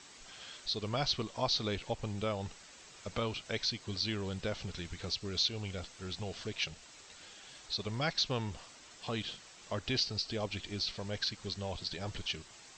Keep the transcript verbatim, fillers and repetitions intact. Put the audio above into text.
So the mass will oscillate up and down about x equals zero indefinitely, because we're assuming that there is no friction. So the maximum height or distance the object is from x equals naught is the amplitude.